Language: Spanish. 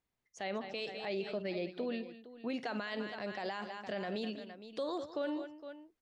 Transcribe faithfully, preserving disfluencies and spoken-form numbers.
Sabemos que hay hijos de Yaitul, Wilcamán, Ancalá, Tranamil, todos con